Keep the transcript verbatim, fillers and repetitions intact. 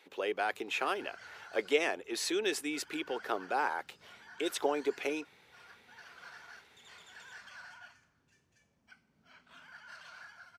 play back in China. Again, as soon as these people come back, it's going to paint.